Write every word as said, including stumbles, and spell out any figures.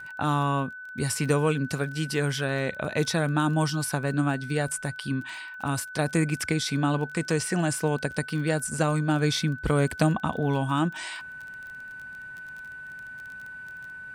uh, ja si dovolím tvrdiť, že há er má možnosť sa venovať viac takým strategickejším, alebo keď to je silné slovo, tak takým viac zaujímavejším projektom a úlohám.